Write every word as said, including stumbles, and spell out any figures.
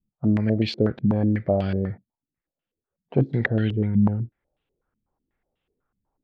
I'll maybe start today by just encouraging you